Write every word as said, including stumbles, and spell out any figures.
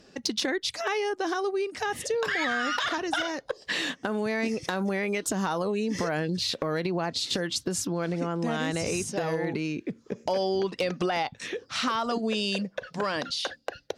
to church, Kaya, the Halloween costume, or how does that? I'm wearing I'm wearing it to Halloween brunch. Already watched church this morning online at eight thirty. So old and black Halloween brunch.